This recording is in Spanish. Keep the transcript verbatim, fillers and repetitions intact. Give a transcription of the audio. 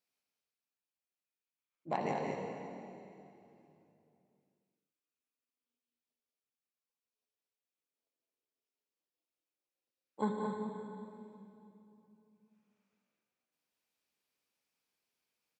Vale, vale. Ajá.